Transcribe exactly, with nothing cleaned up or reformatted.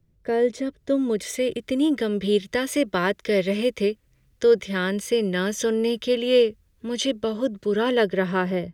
कल जब तुम मुझसे इतनी गंभीरता से बात कर रहे थे तो ध्यान से न सुनने के लिए मुझे बहुत बुरा लग रहा है।